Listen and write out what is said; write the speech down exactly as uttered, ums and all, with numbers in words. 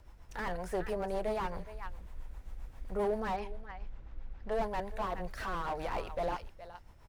อ่านหนังสือพิมพ์วันนี้ได้ยังรู้ไหมเรื่องนั้นกลายเป็นข่าวใหญ่ไปแล้ว